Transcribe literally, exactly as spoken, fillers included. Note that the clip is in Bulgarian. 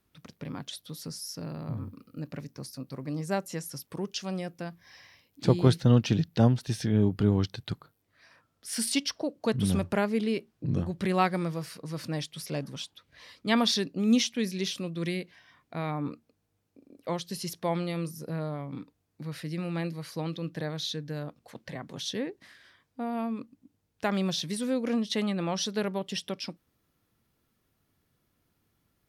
предприемачество, с а, неправителствената организация, с проучванията. Това, и... което сте научили там, сте се го приложите тук? С всичко, което да. сме правили, да. го прилагаме в, в нещо следващо. Нямаше нищо излишно, дори а, още си спомням а, в един момент в Лондон трябваше да... Какво трябваше? А, там имаше визови ограничения, не можеше да работиш точно